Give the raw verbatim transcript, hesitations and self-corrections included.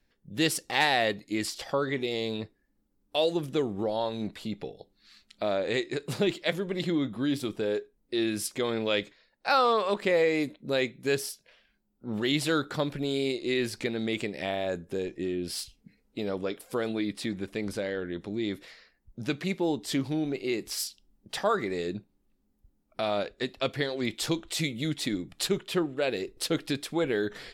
this ad is targeting all of the wrong people. Uh, it, like everybody who agrees with it is going like, oh, okay, like this razor company is going to make an ad that is, you know, like friendly to the things I already believe. The people to whom it's targeted, uh, it apparently took to YouTube, took to Reddit, took to Twitter